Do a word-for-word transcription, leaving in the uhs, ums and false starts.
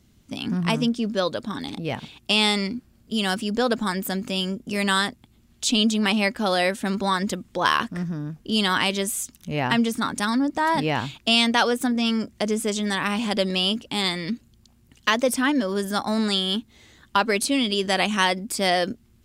thing. Mm-hmm. I think you build upon it. Yeah. And, you know, if you build upon something, you're not changing my hair color from blonde to black. Mm-hmm. You know, I just, yeah. I'm just not down with that. Yeah. And that was something, a decision that I had to make. And at the time, it was the only opportunity that I had to